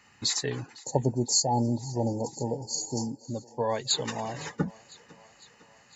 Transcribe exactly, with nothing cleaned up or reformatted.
Too. Covered with sand, running up the little street in the bright sunlight.